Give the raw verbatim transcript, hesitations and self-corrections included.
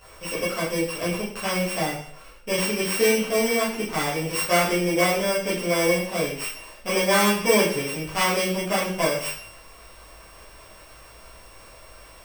at the cottage and took time sat, where she was soon wholly occupied in describing the wonder of the Genoan host, and the wild gorges and priming her gun force,